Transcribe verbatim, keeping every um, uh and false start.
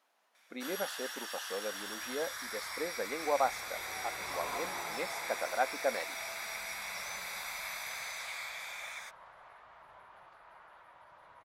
Primer va ser professor de biologia i després de llengua basca, actualment n'és catedràtic emèrit.